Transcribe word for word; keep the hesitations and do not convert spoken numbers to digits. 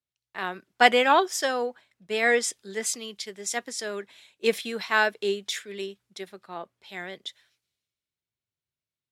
Um, but it also bears listening to this episode if you have a truly difficult parent